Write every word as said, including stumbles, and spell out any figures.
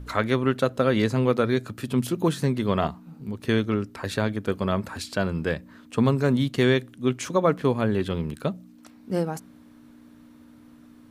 가계부를 짰다가 예상과 다르게 급히 좀 쓸 곳이 생기거나 뭐 계획을 다시 하게 되거나 하면 다시 짜는데 조만간 이 계획을 추가 발표할 예정입니까? 네, 맞습니다.